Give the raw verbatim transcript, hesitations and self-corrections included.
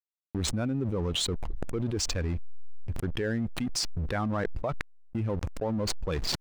There was none in the village so quick-footed as Teddy, and for daring feats of downright pluck he held the foremost place.